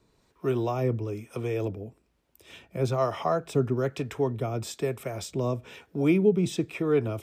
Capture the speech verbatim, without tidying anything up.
reliably available. As our hearts are directed toward God's steadfast love, we will be secure enough